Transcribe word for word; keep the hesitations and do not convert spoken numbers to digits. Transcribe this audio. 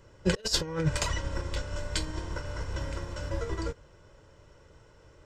This one.